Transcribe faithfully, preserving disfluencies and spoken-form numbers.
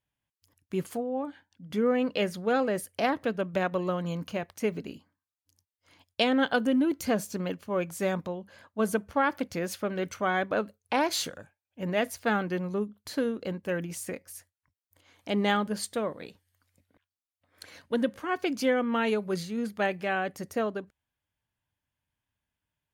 before, during, as well as after the Babylonian captivity. Anna of the New Testament, for example, was a prophetess from the tribe of Asher, and that's found in Luke two and thirty-six. And now the story. When the prophet Jeremiah was used by God to tell the